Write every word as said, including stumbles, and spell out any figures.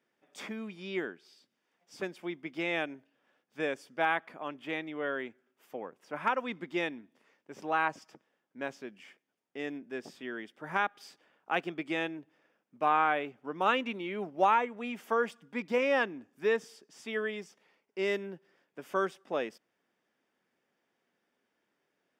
Two years since we began this back on January fourth. So how do we begin this last message in this series? Perhaps I can begin by reminding you why we first began this series in the first place.